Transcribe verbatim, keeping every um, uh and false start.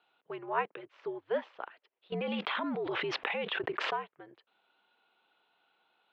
When Whitebird saw this sight, he nearly tumbled off his perch with excitement.